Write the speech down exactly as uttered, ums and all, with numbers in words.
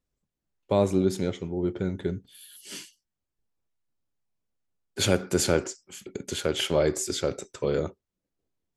Basel wissen wir ja schon, wo wir pennen können. Das ist halt, das ist halt, das ist halt Schweiz, das ist halt teuer.